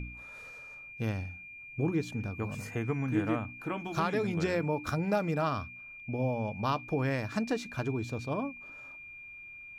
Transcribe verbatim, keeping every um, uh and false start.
예, 모르겠습니다. 그거는. 역시 세금 문제라. 그, 그런 부분이 가령 이제 거예요. 뭐 강남이나 뭐 마포에 한 채씩 가지고 있어서